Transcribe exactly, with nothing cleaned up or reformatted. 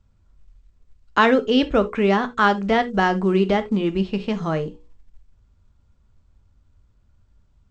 আৰু এই প্ৰক্ৰিয়া আগদাঁত বা গুড়িদাঁত নিৰ্বিশেষে হয়।